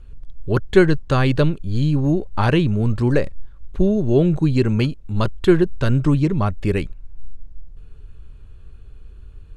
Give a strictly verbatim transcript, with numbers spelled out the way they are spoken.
ஒற்றெழுத் தாய்தம் ஈஊ அரைமூன்றுள பூஓங்குயிர்மெய் மற்றெழுத் தன்றுயிர் மாத்திரை